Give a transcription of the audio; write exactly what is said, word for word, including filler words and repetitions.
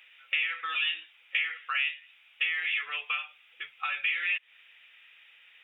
Air Berlin, Air France, Air Europa, Iberia.